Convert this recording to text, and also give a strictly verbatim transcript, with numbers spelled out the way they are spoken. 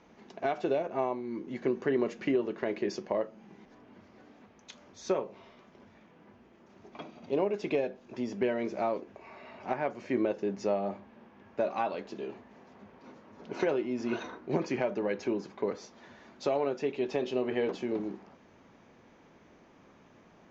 After that, um, you can pretty much peel the crankcase apart. So, in order to get these bearings out, I have a few methods uh, that I like to do. They're fairly easy, once you have the right tools, of course. So I want to take your attention over here to